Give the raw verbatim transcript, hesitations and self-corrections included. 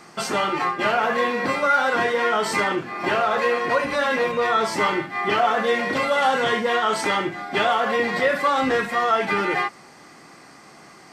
Aslan yarim duvara yaslan, yarim oy benim aslan, yarim duvara yaslan, yarim cefa mefa gör.